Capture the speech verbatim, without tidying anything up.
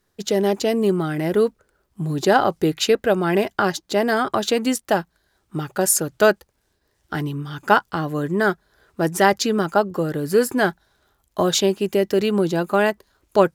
किचनाचें निमाणें रूप म्हज्या अपेक्षेप्रमाणें आसचेंना अशें दिसता म्हाका सतत, आनी म्हाका आवडना वा जाची म्हाका गरजच ना अशें कितें तरी म्हज्या गळ्यांत पडटना दिसता.